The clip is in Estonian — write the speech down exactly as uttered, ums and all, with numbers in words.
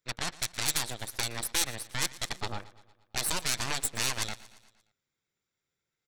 ja peaksite igasuguste investeerimisprojektide puhul ei sobi kahjuks meie valed.